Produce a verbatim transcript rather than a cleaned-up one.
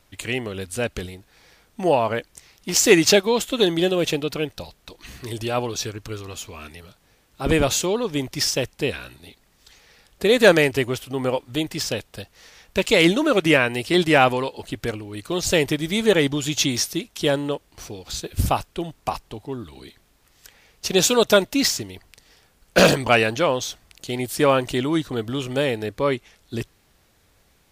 il crimeo Led Zeppelin, muore il sedici agosto del millenovecentotrentotto. Il diavolo si è ripreso la sua anima. Aveva solo ventisette anni. Tenete a mente questo numero ventisette, perché è il numero di anni che il diavolo, o chi per lui, consente di vivere ai musicisti che hanno forse fatto un patto con lui. Ce ne sono tantissimi. Brian Jones, che iniziò anche lui come bluesman e poi